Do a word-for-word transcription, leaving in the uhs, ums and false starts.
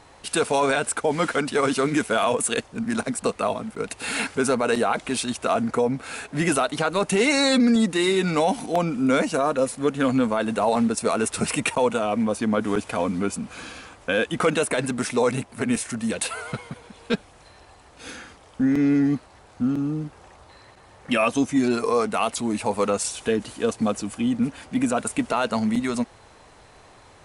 Wenn ich vorwärts komme, könnt ihr euch ungefähr ausrechnen, wie lange es noch dauern wird, bis wir bei der Jagdgeschichte ankommen. Wie gesagt, ich hatte noch Themenideen noch und nöcher. Das wird hier noch eine Weile dauern, bis wir alles durchgekaut haben, was wir mal durchkauen müssen. Äh, ihr könnt das Ganze beschleunigen, wenn ihr studiert. hm, hm. Ja, so viel äh, dazu. Ich hoffe, das stellt dich erstmal zufrieden. Wie gesagt, es gibt da halt noch ein Video. So